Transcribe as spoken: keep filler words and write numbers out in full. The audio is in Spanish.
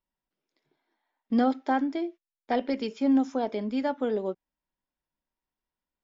No obstante, tal petición no fue atendida por el gobierno.